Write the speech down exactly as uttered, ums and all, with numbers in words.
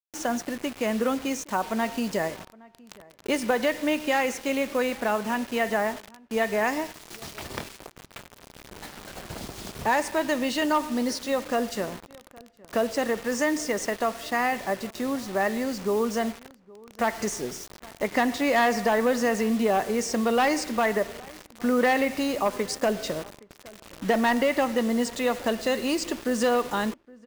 सांस्कृतिक केंद्रों की स्थापना की जाए। इस बजट में क्या इसके लिए कोई प्रावधान किया जाए किया गया है? As per the vision of Ministry of Culture, culture represents a set of shared attitudes, values, goals and practices. A country as diverse as India is symbolized by the plurality of its culture. The mandate of the Ministry of Culture is to preserve and